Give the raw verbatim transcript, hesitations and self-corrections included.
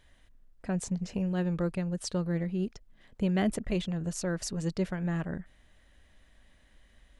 Konstantin Levin broke in with still greater heat. The emancipation of the serfs was a different matter.